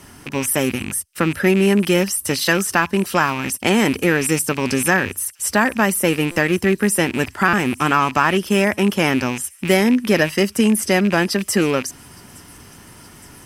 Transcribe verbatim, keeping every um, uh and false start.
Savings. From premium gifts to show-stopping flowers and irresistible desserts, start by saving thirty-three percent with Prime on all body care and candles. Then get a fifteen-stem bunch of tulips